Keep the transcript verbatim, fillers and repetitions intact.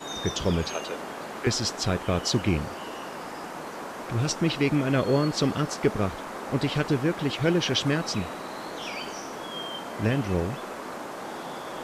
getrommelt hatte, bis es Zeit war zu gehen. »Du hast mich wegen meiner Ohren zum Arzt gebracht und ich hatte wirklich höllische Schmerzen.« »Landro?«